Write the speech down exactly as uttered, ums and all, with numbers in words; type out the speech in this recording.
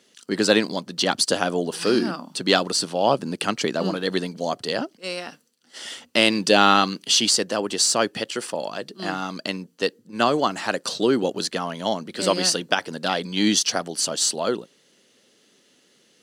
because they didn't want the Japs to have all the food wow. to be able to survive in the country. They mm. wanted everything wiped out. Yeah. And um, she said they were just so petrified mm. um, and that no one had a clue what was going on because yeah, obviously yeah. back in the day news travelled so slowly.